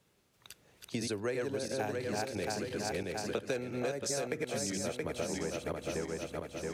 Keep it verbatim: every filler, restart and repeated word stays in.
He's a regular and he's connected, but then met the second news much